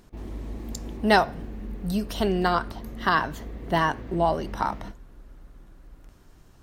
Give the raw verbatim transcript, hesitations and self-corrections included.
No, you cannot have that lollipop.